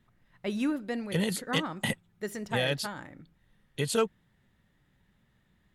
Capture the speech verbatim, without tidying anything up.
Uh, you have been with Trump it, this entire yeah, it's, time. It's okay.